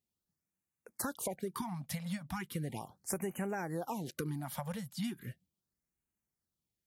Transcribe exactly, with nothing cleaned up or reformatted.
Tack för att ni kom till djurparken idag, så att ni kan lära er allt om mina favoritdjur.